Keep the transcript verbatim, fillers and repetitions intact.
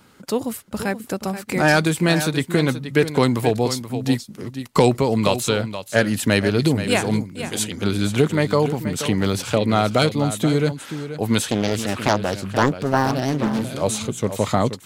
Toch? Of begrijp ik dat dan verkeerd? Nou ja, dus mensen ja, dus die kunnen die bitcoin bijvoorbeeld, bijvoorbeeld die, die kopen omdat kopen, ze omdat er iets mee willen doen. Ja. Dus om, ja. Misschien willen ze er drugs mee kopen, of misschien willen ze geld naar het buitenland sturen, of misschien willen ze geld bij de bank bewaren, hè, als een soort van goud.